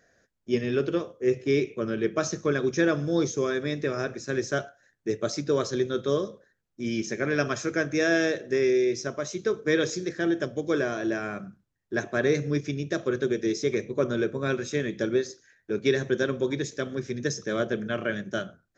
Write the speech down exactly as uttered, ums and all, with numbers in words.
Y en el otro es que cuando le pases con la cuchara muy suavemente vas a ver que sale despacito, va saliendo todo, y sacarle la mayor cantidad de, de zapallito, pero sin dejarle tampoco la, la, las paredes muy finitas, por esto que te decía, que después cuando le pongas el relleno y tal vez lo quieres apretar un poquito, si están muy finitas se te va a terminar reventando.